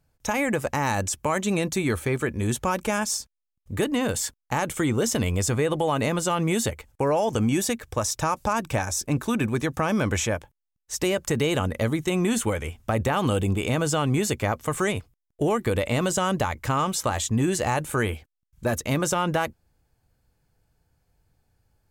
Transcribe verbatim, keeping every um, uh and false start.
Tired of ads barging into your favorite news podcasts? Good news. Ad-free listening is available on Amazon Music for all the music plus top podcasts included with your Prime membership. Stay up to date on everything newsworthy by downloading the Amazon Music app for free or go to amazon.com slash news ad free. That's amazon dot com.